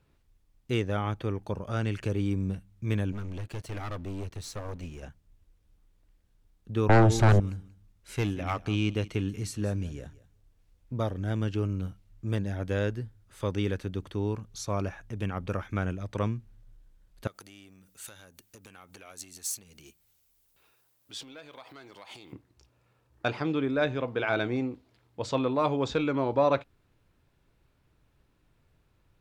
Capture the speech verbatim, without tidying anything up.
إذاعة القرآن الكريم من المملكة العربية السعودية. دروس في العقيدة الإسلامية. برنامج من إعداد فضيلة الدكتور صالح بن عبد الرحمن الأطرم. تقديم فهد بن عبد العزيز السنيدي. بسم الله الرحمن الرحيم. الحمد لله رب العالمين، وصلى الله وسلم وبارك